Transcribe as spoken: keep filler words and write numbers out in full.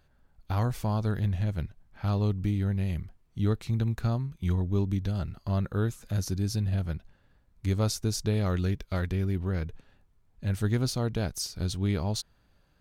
Our Father in heaven, hallowed be your name. Your kingdom come, your will be done, on earth as it is in heaven. Give us this day our late our daily bread, and forgive us our debts, as we also